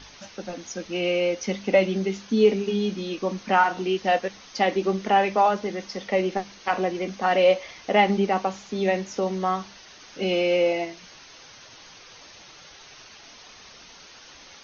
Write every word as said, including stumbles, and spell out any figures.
penso che cercherei di investirli, di comprarli, cioè, per, cioè di comprare cose per cercare di farla diventare rendita passiva, insomma. E